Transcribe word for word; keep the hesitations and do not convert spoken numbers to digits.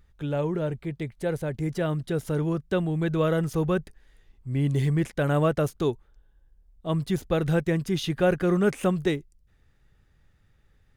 Cloud आर्किटेक्चरसाठीच्या आमच्या सर्वोत्तम उमेदवारांसोबत मी नेहमीच तणावात असतो. आमची स्पर्धा त्यांची शिकार करूनच संपते.